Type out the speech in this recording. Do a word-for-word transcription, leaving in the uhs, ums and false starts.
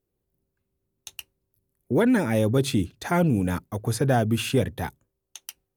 Wannan ayaba ce ta nuna a kusa da bishiyarta.